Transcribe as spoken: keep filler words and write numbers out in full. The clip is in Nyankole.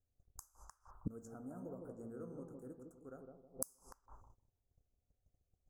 nogihamya ngu bakagyendera omu motoka erikutukura